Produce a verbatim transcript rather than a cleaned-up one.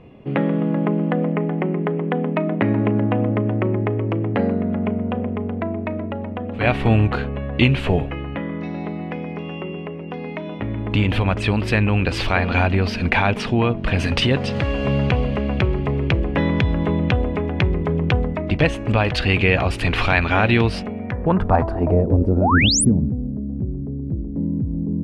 Querfunk Info. Die Informationssendung des Freien Radios in Karlsruhe präsentiert die besten Beiträge aus den freien Radios und Beiträge unserer Redaktion.